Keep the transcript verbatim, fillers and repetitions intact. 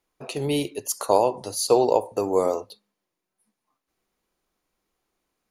In alchemy it's called the soul of the world.